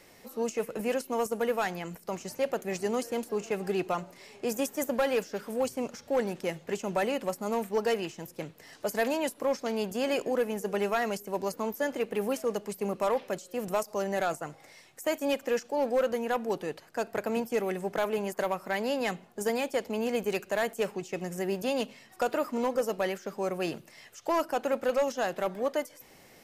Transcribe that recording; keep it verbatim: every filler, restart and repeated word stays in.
случаев вирусного заболевания, в том числе подтверждено семь случаев гриппа. Из десяти заболевших восемь школьники, причем болеют в основном в Благовещенске. По сравнению с прошлой неделей уровень заболеваемости в областном центре превысил допустимый порог почти в два с половиной раза. Кстати, некоторые школы города не работают. Как прокомментировали в управлении здравоохранения, занятия отменили директора тех учебных заведений, в которых много заболевших ОРВИ. В школах, которые продолжают работать,